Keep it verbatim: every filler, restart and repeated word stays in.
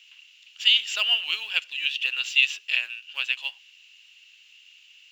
See, someone will have to use Genesis and what is that called?